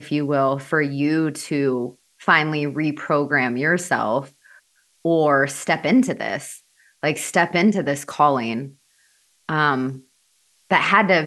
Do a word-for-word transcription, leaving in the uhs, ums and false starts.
if you will, for you to finally reprogram yourself or step into this, like step into this calling um, that had to